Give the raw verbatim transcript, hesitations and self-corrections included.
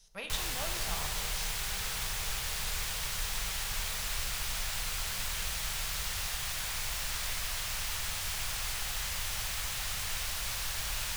Rachel knows all this.